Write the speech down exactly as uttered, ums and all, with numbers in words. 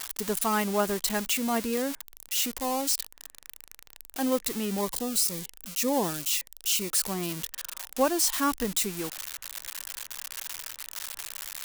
"Did the fine weather tempt you, my dear?" She paused, and looked at me more closely. "George," she exclaimed, "what has happened to you?"